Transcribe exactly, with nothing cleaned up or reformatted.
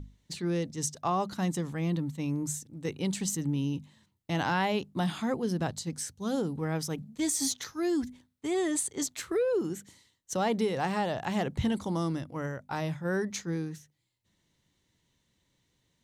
through it, just all kinds of random things that interested me. And I, my heart was about to explode where I was like, this is truth. This is truth. So I did. I had a, I had a pinnacle moment where I heard truth.